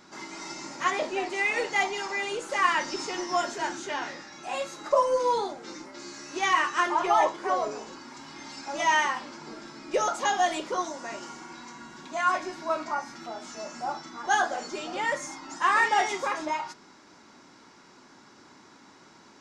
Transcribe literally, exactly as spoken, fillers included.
And if you do, then you're really sad. You shouldn't watch that show. It's cool! Yeah, and I you're like cool. Yeah. You're totally cool, mate. Yeah, I just went past the first shot. No, well done, genius. And I just pressed next.